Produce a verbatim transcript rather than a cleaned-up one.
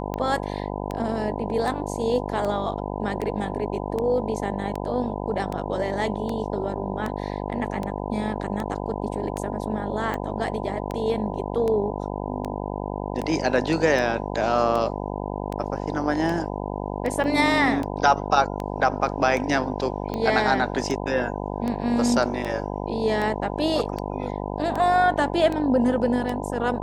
dapet, eee, dibilang sih kalau maghrib-maghrib itu di sana itu udah nggak boleh lagi keluar rumah anak-anaknya karena takut diculik sama sumala atau enggak dijahatin gitu. Jadi ada juga ya, eee, apa sih namanya, Pesannya. mmm, dampak dampak baiknya untuk Iya. anak-anak di situ ya, Mhm. pesannya ya. Iya, tapi Bagus juga. heeh, tapi emang bener-beneran serem